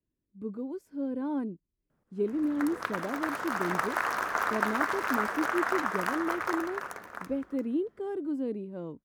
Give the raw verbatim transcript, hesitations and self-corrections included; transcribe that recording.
بہٕ گوٚوس حٲران ییٚلہ میانہ سدہَ ؤرشہ بنجہِ کرناٹک موسیقی چہ گیون محفلہ منٛز بہترین کارگزاری ہٲو۔